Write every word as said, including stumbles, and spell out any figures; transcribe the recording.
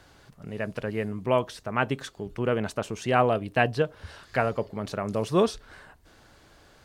Anirem traient blocs temàtics, cultura, benestar social, habitatge, cada cop començarà un dels dos.